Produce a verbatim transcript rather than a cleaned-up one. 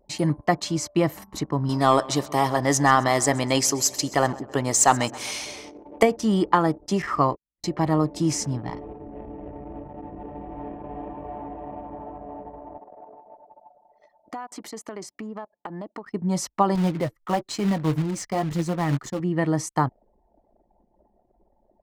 Jen ptačí zpěv připomínal, že v téhle neznámé zemi nejsou s přítelem úplně sami. Teď jí ale ticho připadalo tísnivé. Ptáci přestali zpívat a nepochybně spali někde v kleči nebo v nízkém březovém křoví vedle stanu.